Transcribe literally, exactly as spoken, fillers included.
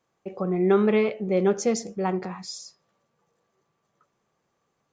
con el nombre de Noches Blancas.